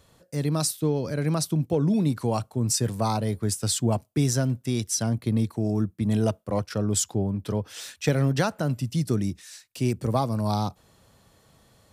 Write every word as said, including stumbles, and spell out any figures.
è rimasto, era rimasto un po' l'unico a conservare questa sua pesantezza anche nei colpi, nell'approccio allo scontro. C'erano già tanti titoli che provavano a